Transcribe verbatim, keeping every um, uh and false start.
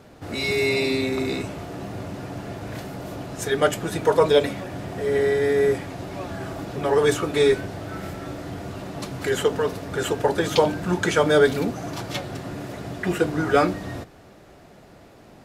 E seria o match plus importante lá, né? É uma organisation que que se que se porte sont plus que jamais avec nous, tous en bleu blanc.